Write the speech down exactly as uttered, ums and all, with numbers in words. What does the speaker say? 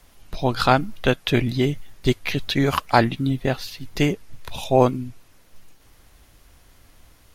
Programme d'ateliers d'écriture à l'université Brown.